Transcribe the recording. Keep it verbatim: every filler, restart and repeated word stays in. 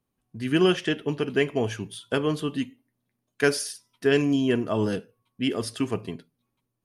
Die Villa steht unter Denkmalschutz, ebenso die Kastanienallee, wie als Zufahrt dient.